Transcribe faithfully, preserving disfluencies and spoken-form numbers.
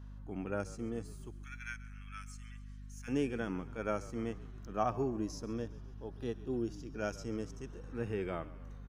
कुंभ राशि में, शुक्र ग्रह धनु राशि में, शनि ग्रह मकर राशि में, राहु वृषभ में और केतु वृश्चिक राशि में स्थित रहेगा।